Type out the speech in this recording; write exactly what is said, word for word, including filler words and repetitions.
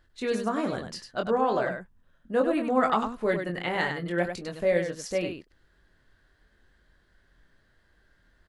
She was violent, a brawler. Nobody more awkward than Anne in directing affairs of state.